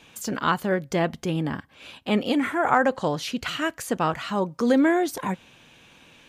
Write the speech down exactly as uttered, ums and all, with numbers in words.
and author Deb Dana. And in her article, she talks about how glimmers are